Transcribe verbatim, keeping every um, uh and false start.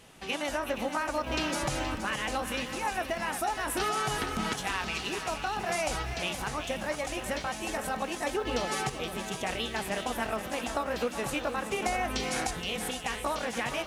¿Qué me das de fumar, Botín? Para los infiernos de la zona sur, Chabelito Torres. Esta noche trae el mixer Patillas Saborita Junior. Es de Chicharrinas, Hermosa Rosemary Torres, Dulcecito Martínez, Jessica Torres, Janet